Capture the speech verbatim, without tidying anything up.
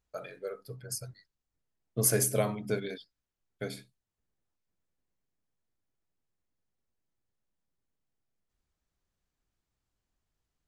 Pá, nem agora que estou a pensar. Não sei se terá muita vez. Pois.